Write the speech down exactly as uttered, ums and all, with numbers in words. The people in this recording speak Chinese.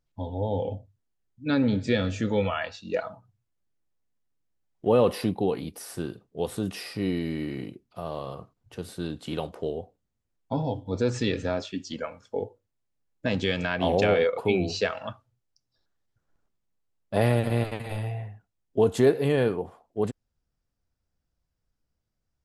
哦，那你之前有去过马来西亚吗？我有去过一次，我是去呃，就是吉隆坡。哦，我这次也是要去吉隆坡。那你觉得哪里比较哦，有印酷。象吗？哎，我觉得，因为我